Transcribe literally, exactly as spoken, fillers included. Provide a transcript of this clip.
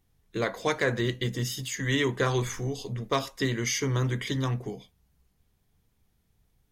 La Croix-Cadet était située au carrefour d'où partait le chemin de Clignancourt.